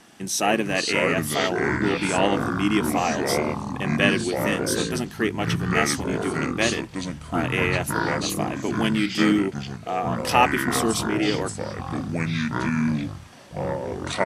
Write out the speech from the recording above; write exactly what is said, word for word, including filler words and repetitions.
Inside of that A A F file will be all of the media files embedded within, so it doesn't create much of a mess when you do an embedded uh, A A F or Webify. But when you do uh, copy from source media or